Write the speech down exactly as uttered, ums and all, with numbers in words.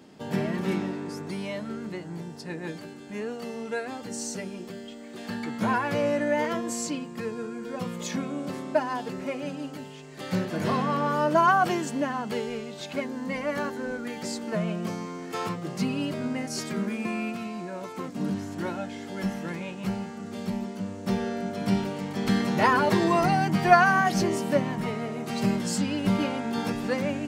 And is the inventor, builder, the sage, the writer and seeker of truth by the page. But all of his knowledge can never explain the deep mystery of the wood thrush refrain. Now the wood thrush has vanished, seeking the place